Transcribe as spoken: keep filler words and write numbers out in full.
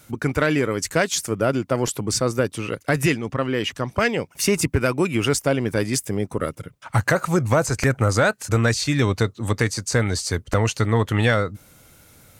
контролировать качество, да, для того, чтобы создать уже отдельно управляющую компанию, все эти педагоги уже стали методистами и кураторами. А как вы двадцать лет назад доносили вот, это, вот эти ценности? Потому что, ну, вот у меня